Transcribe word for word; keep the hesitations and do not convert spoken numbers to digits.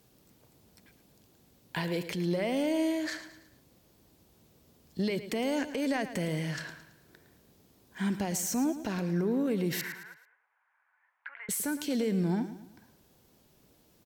avec l'air, l'éther et la terre, en passant par l'eau et les feux, tous les cinq éléments